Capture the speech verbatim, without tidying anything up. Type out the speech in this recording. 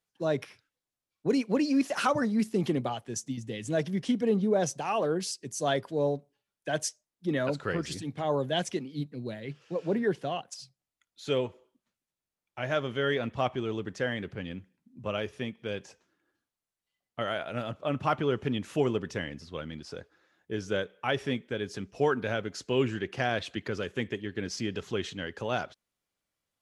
like, what do you, what do you, th- how are you thinking about this these days? And like, if you keep it in U S dollars, it's like, well, that's, you know, purchasing power of that's getting eaten away. What, what are your thoughts? So I have a very unpopular libertarian opinion, but I think that, or an unpopular opinion for libertarians is what I mean to say, is that I think that it's important to have exposure to cash because I think that you're going to see a deflationary collapse.